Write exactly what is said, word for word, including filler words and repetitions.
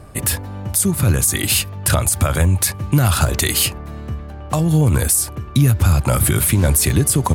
Zuverlässig, transparent, nachhaltig. Aurones, Ihr Partner für finanzielle Zukunft.